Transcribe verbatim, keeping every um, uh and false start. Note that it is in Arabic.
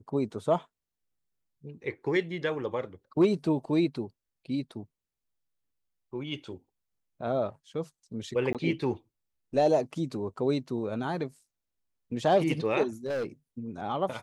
كويتو صح؟ الكويت دي دولة برضو. كويتو كويتو كيتو. كويتو اه شفت مش ولا الكويت. كيتو؟ لا لا كيتو كويتو انا عارف. مش عارف كيتو تتنطق ها ازاي ما اعرفش